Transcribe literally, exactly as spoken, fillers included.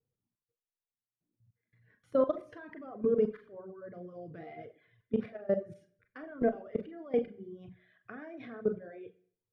So let's talk about moving forward a little bit because I don't know if you're like me, I have a very